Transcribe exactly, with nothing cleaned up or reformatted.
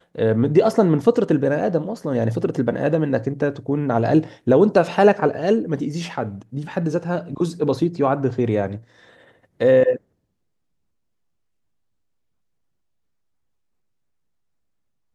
آه، دي اصلا من فطره البني ادم اصلا، يعني فطره البني ادم انك انت تكون على الاقل لو انت في حالك على الاقل ما تاذيش حد، دي في حد ذاتها جزء بسيط يعد خير يعني. آه،